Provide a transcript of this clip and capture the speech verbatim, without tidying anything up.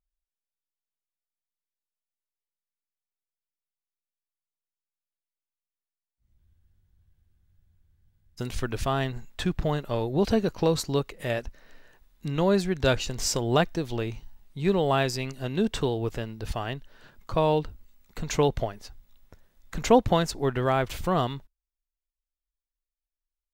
For Define two point oh, we'll take a close look at noise reduction selectively utilizing a new tool within Define called control points. Control points were derived from